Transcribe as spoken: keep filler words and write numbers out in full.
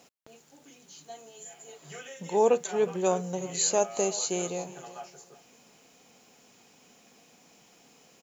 город влюбленных десятая серия